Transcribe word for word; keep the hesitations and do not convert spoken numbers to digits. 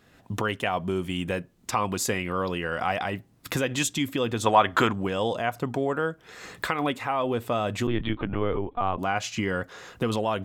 breakout movie that Tom was saying earlier. I, I because I just do feel like there's a lot of goodwill after Border, kind of like how with uh, Julia Ducournau uh, last year, there was a lot of